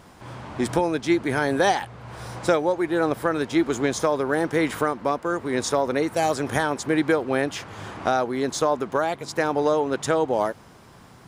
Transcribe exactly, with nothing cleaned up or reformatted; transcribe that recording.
He's pulling the Jeep behind that. So what we did on the front of the Jeep was we installed the Rampage front bumper, we installed an eight thousand pound Smittybilt winch, uh, we installed the brackets down below in the tow bar.